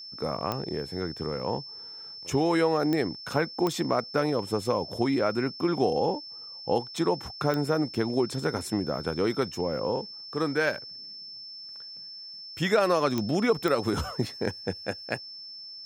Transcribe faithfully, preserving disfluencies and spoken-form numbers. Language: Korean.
예, 생각이 들어요. 조영아님, 갈 곳이 마땅히 없어서 고이 아들을 끌고 억지로 북한산 계곡을 찾아갔습니다. 자, 여기까지 좋아요. 그런데 비가 안 와가지고 물이 없더라고요.